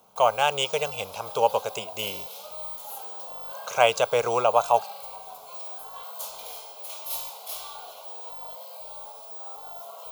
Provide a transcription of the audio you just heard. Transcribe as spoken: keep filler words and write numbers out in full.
ก่อนหน้านี้ก็ยังเห็นทำตัวปกติดีใครจะไปรู้ล่ะว่าเขา